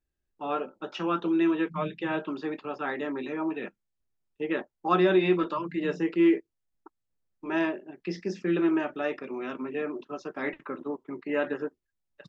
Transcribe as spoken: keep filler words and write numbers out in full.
और अच्छा हुआ तुमने मुझे कॉल किया है, तुमसे भी थोड़ा सा आइडिया मिलेगा मुझे। ठीक है। और यार ये बताओ कि जैसे कि मैं किस किस फील्ड में मैं अप्लाई करूँ यार, मुझे थोड़ा सा गाइड कर दो, क्योंकि यार जैसे